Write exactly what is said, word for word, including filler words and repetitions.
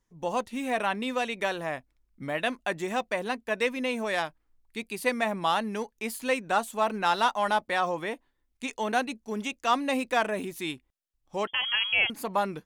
ਬਹੁਤ ਹੀ ਹੈਰਾਨੀ ਵਾਲੀ ਗੱਲ ਹੈ, ਮੈਡਮ ਅਜਿਹਾ ਪਹਿਲਾਂ ਕਦੇ ਵੀ ਨਹੀਂ ਹੋਇਆ ਕਿ ਕਿਸੇ ਮਹਿਮਾਨ ਨੂੰ ਇਸ ਲਈ ਦਸ ਵਾਰ ਨਾਲਾਂ ਆਉਣਾ ਪਿਆ ਹੋਵੇ ਕਿ ਉਨ੍ਹਾਂ ਦੀ ਕੁੰਜੀ ਕੰਮ ਨਹੀਂ ਕਰ ਰਹੀ ਸੀ ਹੋਟਲ ਸੰਬੰਧ